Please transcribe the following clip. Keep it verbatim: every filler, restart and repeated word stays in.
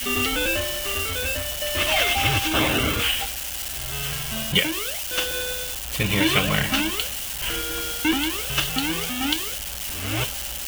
Yeah. It's in here somewhere.